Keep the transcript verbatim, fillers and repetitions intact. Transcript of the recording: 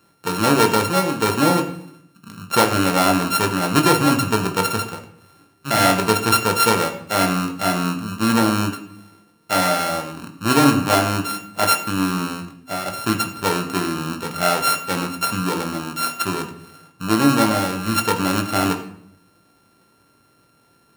There's no way, there's no, there's no jogging around and sitting around. We just want to build the best system, uh, the best system setup, and and we don't um, we don't want actually uh, a free-to-play game that has any key elements to it. We don't want to use that many kind of